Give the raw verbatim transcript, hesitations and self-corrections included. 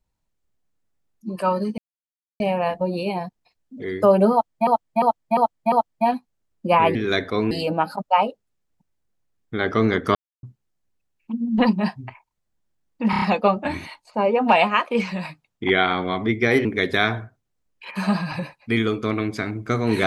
Câu tiếp theo là câu gì à? Ừ. Tôi đúng không? Nhớ không? Nhớ không? Nhớ không? Nhớ không? Nhớ. Gà Là con gì mà không gáy? là con gà con. Là con, sao giống bài hát vậy? Gà mà biết gáy gà cha. Đi luôn tôi nông sản có con gà